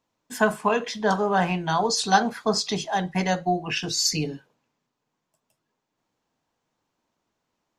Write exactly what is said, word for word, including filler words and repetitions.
verfolgte darüber hinaus langfristig ein pädagogisches Ziel.